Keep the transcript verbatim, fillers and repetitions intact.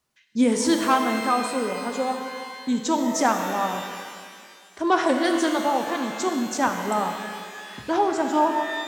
也是他们告诉我，他说你中奖了，他们很认真的帮我看你中奖了。然后我想说